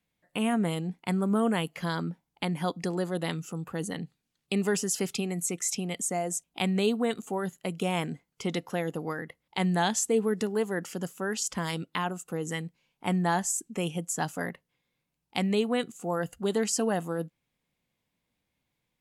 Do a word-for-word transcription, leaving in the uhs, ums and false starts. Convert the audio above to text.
Ammon and Lamoni come and help deliver them from prison. In verses fifteen and sixteen it says, "And they went forth again to declare the word, and thus they were delivered for the first time out of prison, and thus they had suffered. And they went forth whithersoever